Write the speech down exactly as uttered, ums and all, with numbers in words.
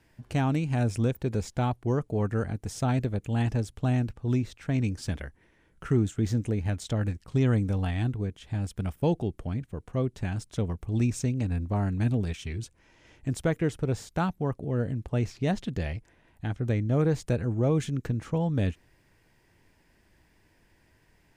County has lifted a stop work order at the site of Atlanta's planned police training center. Crews recently had started clearing the land, which has been a focal point for protests over policing and environmental issues. Inspectors put a stop work order in place yesterday after they noticed that erosion control measures